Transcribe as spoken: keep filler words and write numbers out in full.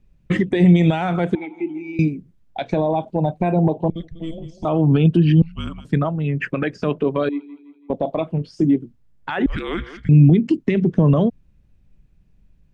que terminar, vai ficar aquele, aquela lacuna. Caramba, quando é que vai lançar o Ventos de Inverno, finalmente? Quando é que esse autor vai botar pra frente esse livro? Aliás, tem muito tempo que eu não